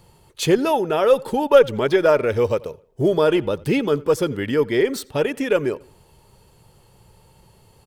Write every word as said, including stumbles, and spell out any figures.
છેલ્લો ઉનાળો ખૂબ જ મજેદાર રહ્યો હતો. હું મારી બધી મનપસંદ વીડિયો ગેમ્સ ફરીથી રમ્યો.